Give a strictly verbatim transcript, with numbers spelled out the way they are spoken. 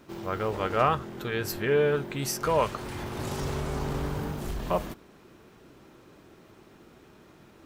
Uwaga, uwaga. Tu jest wielki skok. Hop.